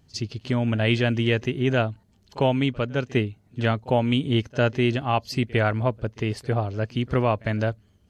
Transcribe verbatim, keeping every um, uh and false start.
ਸੀ ਕਿ ਕਿਉਂ ਮਨਾਈ ਜਾਂਦੀ ਹੈ ਅਤੇ ਇਹਦਾ ਕੌਮੀ ਪੱਧਰ 'ਤੇ ਜਾਂ ਕੌਮੀ ਏਕਤਾ 'ਤੇ ਜਾਂ ਆਪਸੀ ਪਿਆਰ ਮੁਹੱਬਤ 'ਤੇ ਇਸ ਤਿਉਹਾਰ ਦਾ ਕੀ ਪ੍ਰਭਾਵ ਪੈਂਦਾ।